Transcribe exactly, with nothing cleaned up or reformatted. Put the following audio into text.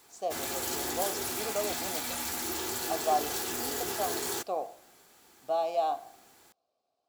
seven, בואו זה כאילו לא יודעים את זה, אבל אם זה כבר נפתור בעיה